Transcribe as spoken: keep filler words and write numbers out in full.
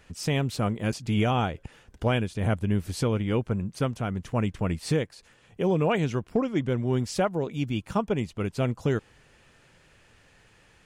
Samsung S D I. The plan is to have the new facility open sometime in twenty twenty-six. Illinois has reportedly been wooing several E V companies, but it's unclear